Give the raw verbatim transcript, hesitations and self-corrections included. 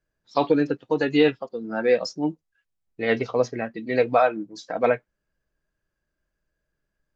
الخطوه اللي انت بتاخدها دي هي الخطوه الذهبيه اصلا، اللي هي دي خلاص اللي هتبني لك بقى مستقبلك.